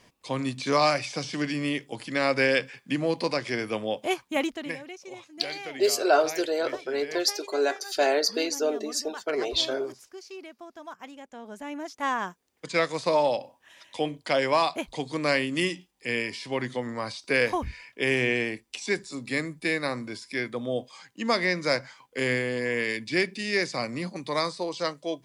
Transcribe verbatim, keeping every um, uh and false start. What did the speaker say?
こんにちは。久しぶりに沖縄でリモートだけれども、え、やりとりが嬉しいですね。やりとりが This allows the rail operators to collect fares based on this information. 美しいレポートもありがとうございました。こちらこそ今回は国内に、えー、絞り込みまして、えー、季節限定なんですけれども、今現在、えー、ジェーティーエー さん、日本トランスオーシャン航